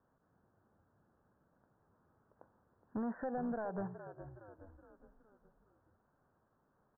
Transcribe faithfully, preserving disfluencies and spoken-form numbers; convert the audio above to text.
Мишель Андраде.